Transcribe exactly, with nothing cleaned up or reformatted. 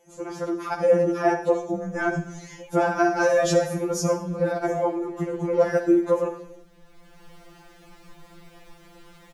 فنحن الحياة الحياة والقوم يعني فأنا شايف من الصوت يا أيها ممكن يكون واحد يكفر